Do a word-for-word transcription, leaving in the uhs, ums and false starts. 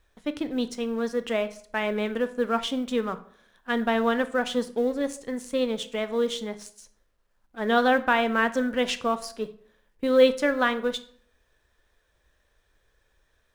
The significant meeting was addressed by a member of the Russian Duma and by one of Russia's oldest and sanest revolutionists, another by Madame Breshkovsky, who later languished